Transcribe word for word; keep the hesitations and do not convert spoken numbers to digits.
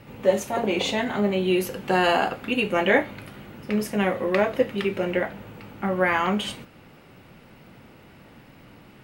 this foundation, I'm going to use the Beauty Blender. So I'm just going to rub the Beauty Blender around.